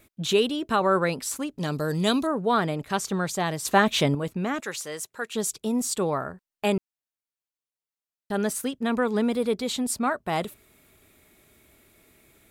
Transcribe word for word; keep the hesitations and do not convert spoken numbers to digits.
J D Power ranks Sleep Number number one in customer satisfaction with mattresses purchased in-store. And on the Sleep Number limited edition smart bed.